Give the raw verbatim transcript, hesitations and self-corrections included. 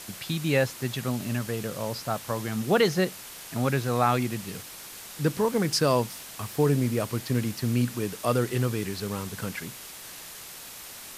the P B S Digital Innovator All-Star Program. What is it, and what does it allow you to do? The program itself afforded me the opportunity to meet with other innovators around the country.